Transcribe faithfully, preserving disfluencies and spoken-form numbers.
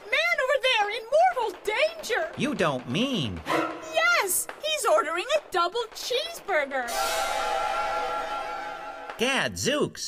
Man over there in mortal danger! You don't mean... Yes! He's ordering a double cheeseburger! Gadzooks!